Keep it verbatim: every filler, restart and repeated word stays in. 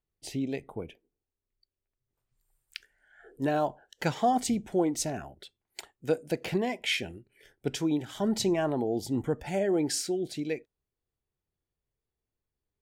T liquid. Now, Kahati points out that the connection between hunting animals and preparing salty liquid